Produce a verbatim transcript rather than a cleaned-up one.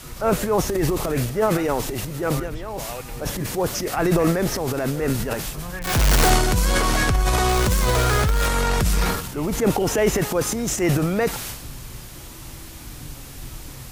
influencer les autres avec bienveillance. Et je dis bien bienveillance parce qu'il faut aller dans le même sens, dans la même direction. Le huitième conseil cette fois-ci, c'est de mettre